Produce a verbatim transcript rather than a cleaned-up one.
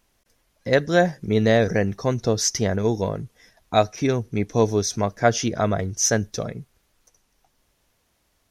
Eble mi ne renkontos tian uron, al kiu mi povus malkaŝi amajn sentojn.